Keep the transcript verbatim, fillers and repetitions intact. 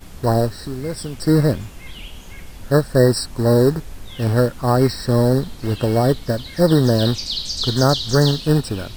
while she listened to him. Her face glowed, and her eyes shone with a light that every man could not bring into them.